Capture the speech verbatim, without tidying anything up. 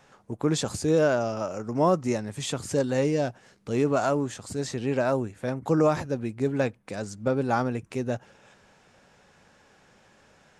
وكل شخصية رماد، يعني مفيش شخصية اللي هي طيبة أوي وشخصية شريرة أوي، فاهم؟ كل واحدة بيجيب لك أسباب اللي عملت كده.